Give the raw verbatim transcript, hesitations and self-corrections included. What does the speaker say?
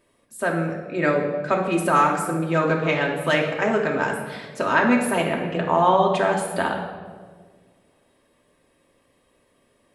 some, you know, comfy socks, some yoga pants, like, I look a mess. So I'm excited, I'm gonna get all dressed up.